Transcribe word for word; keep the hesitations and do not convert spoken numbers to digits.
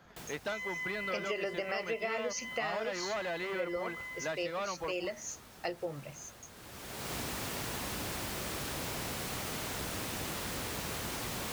están cumpliendo Entre lo que los se demás regalos citados, ahora igual a Liverpool, reloj, la llevaron por... telas, alfombras.